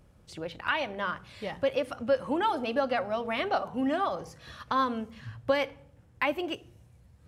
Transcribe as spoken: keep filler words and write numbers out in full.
situation. I am not. Yeah. But if, but who knows? Maybe I'll get real Rambo. Who knows? Um, but I think it,